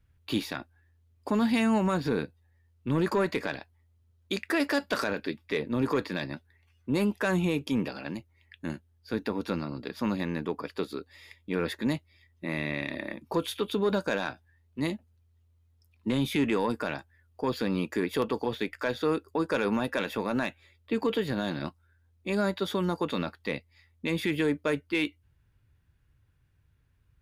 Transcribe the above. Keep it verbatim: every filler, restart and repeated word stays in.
T さん。この辺をまず乗り越えてから。一回勝ったからといって乗り越えてないのよ。年間平均だからね。うん。そういったことなので、その辺ね、どっか一つよろしくね。えー、コツとツボだから、ね。練習量多いから、コースに行く、ショートコース行く回数多いから上手いからしょうがない。ということじゃないのよ。意外とそんなことなくて、練習場いっぱい行って、